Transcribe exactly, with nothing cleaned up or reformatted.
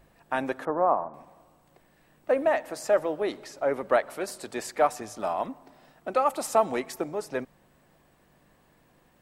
and the Quran. They met for several weeks over breakfast to discuss Islam, and after some weeks the Muslim